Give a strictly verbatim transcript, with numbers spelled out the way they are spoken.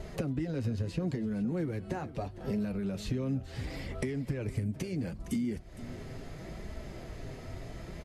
También la sensación que hay una nueva etapa en la relación entre Argentina y